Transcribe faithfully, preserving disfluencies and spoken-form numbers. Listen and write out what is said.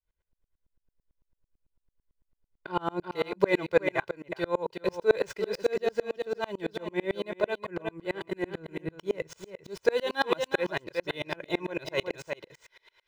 Ah, okey. Bueno, pues mira, yo estuve es que yo estuve allá hace muchos años. Yo me vine para Colombia en el dos mil diez. Yo estuve allá nada más tres años, viví en en Buenos Aires.